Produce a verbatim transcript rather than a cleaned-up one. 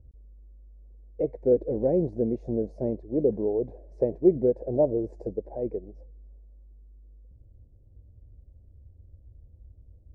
Ecgberht arranged the mission of Saint Willibrord, Saint Wigbert and others to the pagans.